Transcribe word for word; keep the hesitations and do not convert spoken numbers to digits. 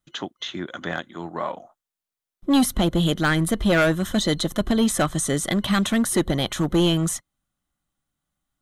talk to you about your role. Newspaper headlines appear over footage of the police officers encountering supernatural beings.